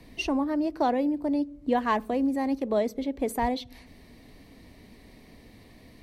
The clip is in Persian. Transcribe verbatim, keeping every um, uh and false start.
شما هم یه کارایی میکنه یا حرفایی میزنه که باعث بشه پسرش